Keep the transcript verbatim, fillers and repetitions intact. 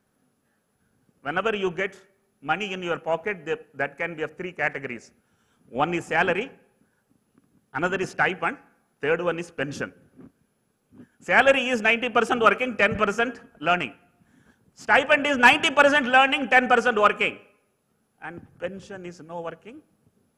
Whenever you get money in your pocket, they, that can be of three categories. One is salary, another is stipend, third one is pension. Salary is ninety percent working, ten percent learning. Stipend is ninety percent learning, ten percent working. And pension is no working,